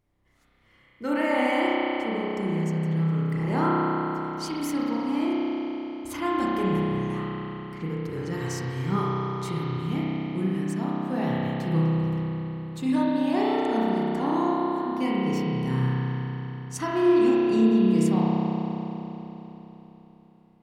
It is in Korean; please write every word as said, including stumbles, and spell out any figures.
노래 두 곡도 이어서 들어볼까요? 심수봉의 사랑밖엔 난 몰라, 그리고 또 여자 가수네요. 주현미의 울면서 후회하네, 두 곡입니다. 주현미의 러브레터 함께하고 계십니다. 삼일육이 님께서